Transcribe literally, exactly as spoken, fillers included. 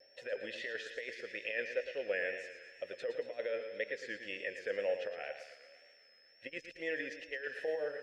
so that we share space with the ancestral lands of the Tocobaga, Miccosukee, and Seminole tribes. These communities cared for